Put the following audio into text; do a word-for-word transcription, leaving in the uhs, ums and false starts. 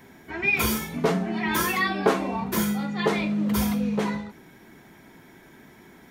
妈咪，我想要加入我，我穿内裤加入。